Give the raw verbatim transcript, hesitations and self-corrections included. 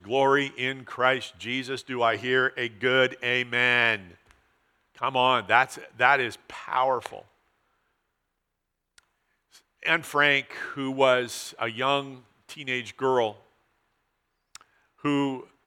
glory in Christ Jesus. Do I hear a good amen? Come on, that's, that is powerful. Anne Frank, who was a young teenage girl who